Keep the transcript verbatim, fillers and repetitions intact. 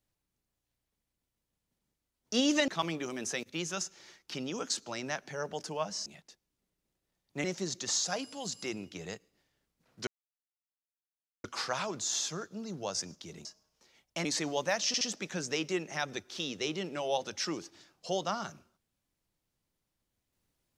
Even coming to him and saying, Jesus, can you explain that parable to us? And if his disciples didn't get it, the crowd certainly wasn't getting it. And you say, well, that's just because they didn't have the key. They didn't know all the truth. Hold on.